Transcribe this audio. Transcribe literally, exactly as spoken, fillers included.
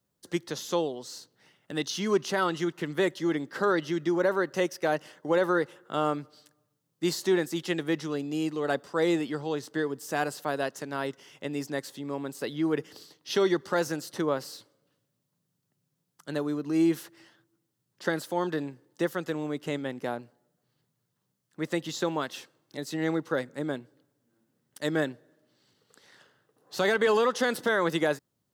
speak to souls, and that you would challenge, you would convict, you would encourage, you would do whatever it takes, God, whatever um, these students each individually need. Lord, I pray that your Holy Spirit would satisfy that tonight in these next few moments, that you would show your presence to us, and that we would leave transformed and different than when we came in, God. We thank you so much. And it's in your name we pray. Amen. Amen. So I got to be a little transparent with you guys.